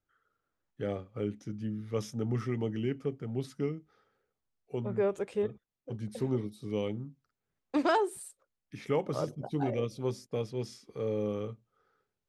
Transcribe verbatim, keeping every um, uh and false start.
Ja, halt die, was in der Muschel immer gelebt hat, der Muskel Oh und, Gott, okay. äh, und die Zunge sozusagen. Was? Ich glaube, es Oh ist die Zunge, da nein. ist was, da ist was, äh,